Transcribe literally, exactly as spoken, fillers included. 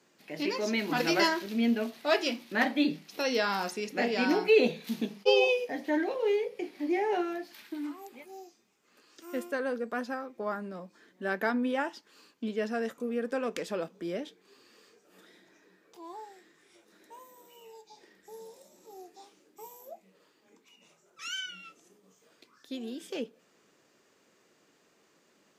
Que así comemos. Martina, durmiendo. Oye. Martí. Está ya, sí, está ya. Martinuki. Hasta luego, ¿eh? Adiós. Esto es lo que pasa cuando la cambias y ya se ha descubierto lo que son los pies. ¿Qué dice?